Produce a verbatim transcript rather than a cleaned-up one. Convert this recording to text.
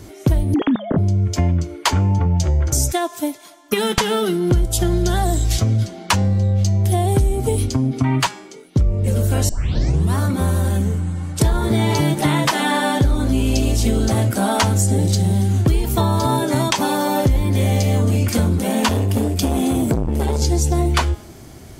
Stop it, you're doing with your mind, baby. You're the first in my mind. Don't act like I don't need you like oxygen. We fall apart and then we come back again. That's just like